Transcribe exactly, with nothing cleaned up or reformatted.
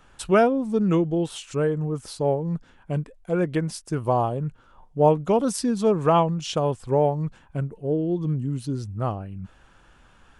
Swell the noble strain with song, and elegance divine, while goddesses around shall throng, and all the muses nine.